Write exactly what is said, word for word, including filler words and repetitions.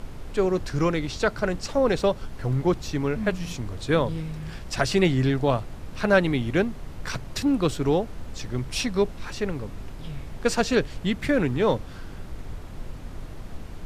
적으로 드러내기 시작하는 차원에서 병고침을 음. 해주신 거죠. 예. 자신의 일과 하나님의 일은 같은 것으로 지금 취급하시는 겁니다. 예. 그러니까 사실 이 표현은요,